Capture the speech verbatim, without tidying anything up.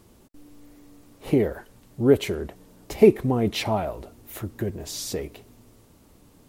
Here, Richard, take my child, for goodness' sake.